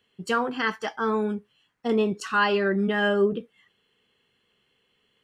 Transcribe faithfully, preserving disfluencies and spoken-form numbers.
You don't have to own an entire node.